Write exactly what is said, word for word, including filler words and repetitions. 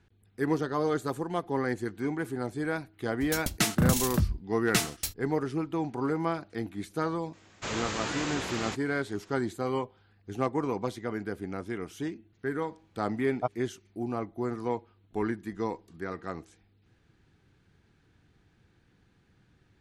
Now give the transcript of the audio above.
Hemos acabado de esta forma con la incertidumbre financiera que había entre ambos gobiernos. Hemos resuelto un problema enquistado en las relaciones financieras Euskadi-Estado. Es un acuerdo básicamente financiero, sí, pero también es un acuerdo político de alcance.